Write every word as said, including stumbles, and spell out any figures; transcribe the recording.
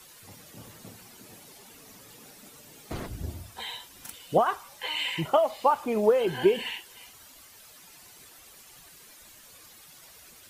What? No fucking way, bitch.